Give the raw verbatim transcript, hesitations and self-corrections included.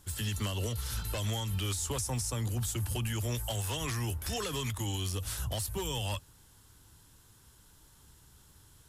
Philippe Mindron. Pas moins de soixante-cinq groupes se produiront en vingt jours pour la bonne cause. En sport,